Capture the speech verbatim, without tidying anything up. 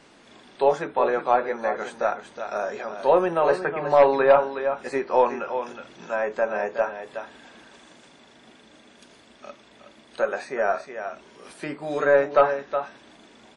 tosi paljon kaikennäköistä äh, ihan toiminnallistakin mallia, ja sit on, on näitä näitä tällaisia figuureita,